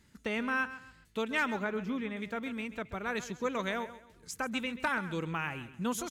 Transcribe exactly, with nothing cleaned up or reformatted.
tema, torniamo, caro Giulio, inevitabilmente a parlare su quello che è, sta diventando ormai, non so